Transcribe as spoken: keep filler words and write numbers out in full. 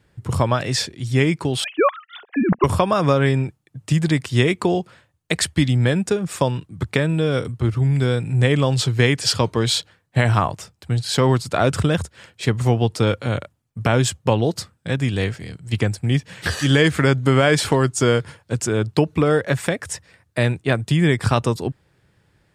Het programma is Jekels. Een programma waarin Diederik Jekel experimenten van bekende, beroemde Nederlandse wetenschappers herhaalt. Tenminste, zo wordt het uitgelegd. Dus je hebt bijvoorbeeld de uh, Buys Ballot. Hè, die leverde, wie kent hem niet? Die leverde het bewijs voor het, uh, het uh, Doppler-effect. En ja, Diederik gaat dat op